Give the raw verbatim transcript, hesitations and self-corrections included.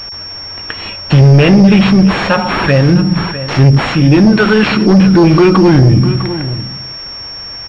Die männlichen Zapfen sind zylindrisch und dunkelgrün.